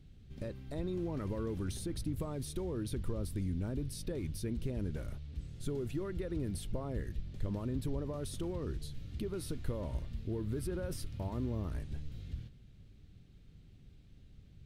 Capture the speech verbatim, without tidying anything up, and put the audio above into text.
at any one of our over sixty-five stores across the United States and Canada. So if you're getting inspired, come on into one of our stores, give us a call, or visit us online.